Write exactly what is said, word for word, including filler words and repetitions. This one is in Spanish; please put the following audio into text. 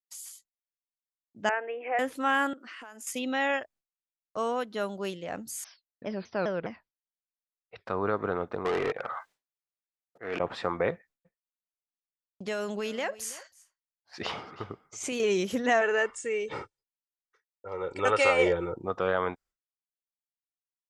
Danny Elfman, Hans Zimmer o John Williams. Eso está duro. Está dura, pero no tengo idea. Eh, ¿La opción B? ¿John Williams? Sí. Sí, la verdad sí. No, no, no lo que... sabía, no, no te voy a mentir.